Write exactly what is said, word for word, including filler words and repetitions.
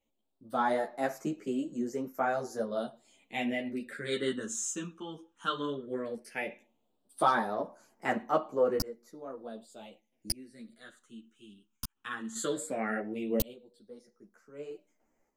via F T P using FileZilla, and then we created a simple hello world type file and uploaded it to our website using F T P. And so far, we were able to basically create